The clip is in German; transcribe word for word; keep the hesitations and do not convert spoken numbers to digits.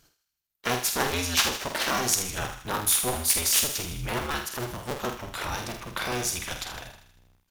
Als walisischer Pokalsieger nahm Swansea City mehrmals am Europapokal der Pokalsieger teil.